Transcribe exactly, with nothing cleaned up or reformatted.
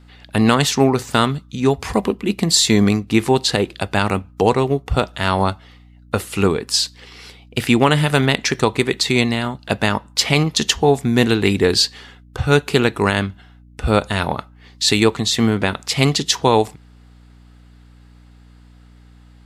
A nice rule of thumb, you're probably consuming, give or take, about a bottle per hour of fluids. If you want to have a metric, I'll give it to you now, about ten to twelve milliliters per kilogram per hour. So you're consuming about ten to twelve